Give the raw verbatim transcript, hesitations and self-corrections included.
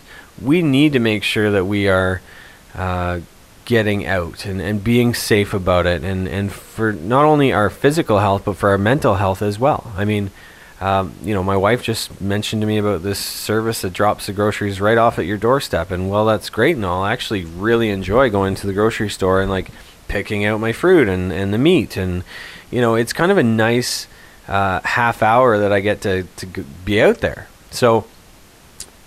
we need to make sure that we are uh, getting out and, and being safe about it, and, and for not only our physical health, but for our mental health as well. I mean, um, you know, my wife just mentioned to me about this service that drops the groceries right off at your doorstep, and well, that's great and all. I actually really enjoy going to the grocery store and like picking out my fruit and, and the meat, and you know, it's kind of a nice uh, half hour that I get to, to be out there. So